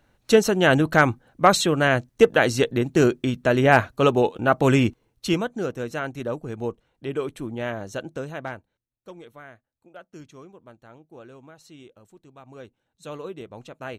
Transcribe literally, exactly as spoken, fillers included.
Trên sân nhà Nou Camp, Barcelona tiếp đại diện đến từ Italia, câu lạc bộ Napoli, chỉ mất nửa thời gian thi đấu của hiệp một để đội chủ nhà dẫn tới hai bàn. Công nghệ va cũng đã từ chối một bàn thắng của Leo Messi ở phút thứ ba mươi do lỗi để bóng chạm tay.